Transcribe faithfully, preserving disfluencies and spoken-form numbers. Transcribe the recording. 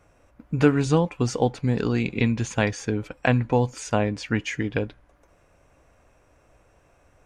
The result was ultimately indecisive and both sides retreated.